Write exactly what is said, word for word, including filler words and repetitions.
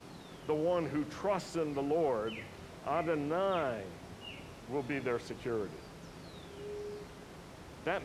The one who trusts in the Lord, Adonai, will be their security. That